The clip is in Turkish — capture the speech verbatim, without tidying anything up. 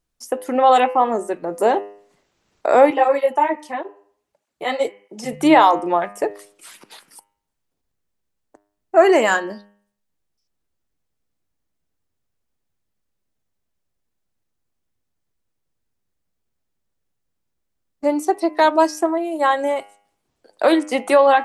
işte turnuvalara falan hazırladı. Öyle öyle derken yani ciddiye aldım artık. Öyle yani. Tenise tekrar başlamayı yani öyle ciddi olarak